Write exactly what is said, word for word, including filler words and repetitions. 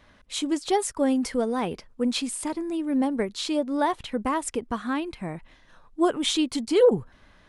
She was just going to alight when she suddenly remembered she had left her basket behind her. What was she to do?